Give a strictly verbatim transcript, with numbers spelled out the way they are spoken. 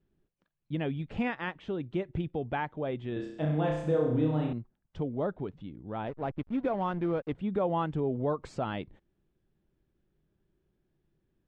you know, you can't actually get people back wages unless they're willing to work with you, right? Like if you go onto a if you go onto a work site